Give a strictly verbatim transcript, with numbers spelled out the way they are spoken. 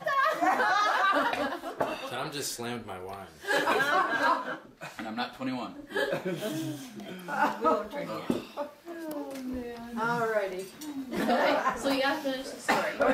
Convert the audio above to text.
Tom just slammed my wine. And I'm not twenty-one. We won't drink it. Oh, man. Alrighty. Okay, so you gotta finish the story.